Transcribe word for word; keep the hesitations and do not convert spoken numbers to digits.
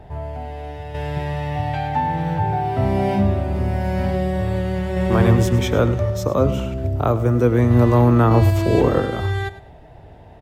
My name is Michel Saar. I've been living alone now for